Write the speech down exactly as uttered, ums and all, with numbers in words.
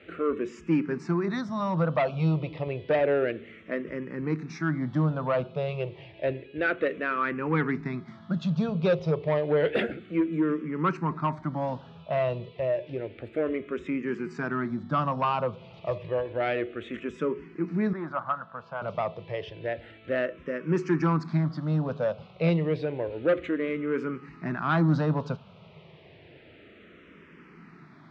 curve is steep. And so it is a little bit about you becoming better and, and, and, and making sure you're doing the right thing. And, and not that now I know everything, but you do get to the point where you, you're, you're much more comfortable and, uh, you know, performing procedures, et cetera. You've done a lot of, of a variety of procedures. So it really is one hundred percent about the patient. That, that, that Mister Jones came to me with an aneurysm or a ruptured aneurysm, and I was able to